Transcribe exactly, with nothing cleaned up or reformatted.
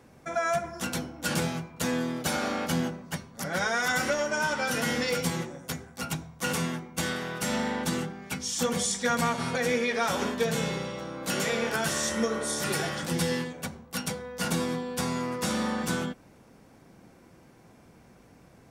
Som ska marschera under era smutsiga krig.